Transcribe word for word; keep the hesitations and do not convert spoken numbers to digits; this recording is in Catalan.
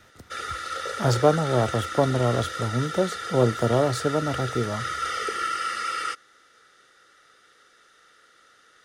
Es va negar a respondre a les preguntes o alterar la seva narrativa.